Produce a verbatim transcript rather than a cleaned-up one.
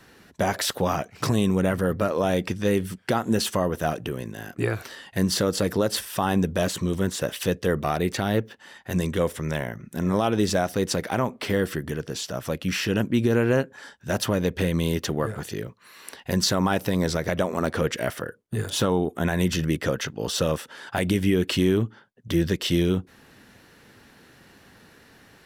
back squat, clean, whatever. But like they've gotten this far without doing that. Yeah. And so it's like, let's find the best movements that fit their body type and then go from there. And a lot of these athletes, like, I don't care if you're good at this stuff. Like, you shouldn't be good at it. That's why they pay me to work yeah. with you. And so my thing is like, I don't want to coach effort. Yeah. So, and I need you to be coachable. So if I give you a cue, do the cue.